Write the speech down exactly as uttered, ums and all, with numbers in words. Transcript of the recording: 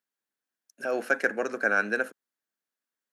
لأ وفاكر برضه كان عندنا ف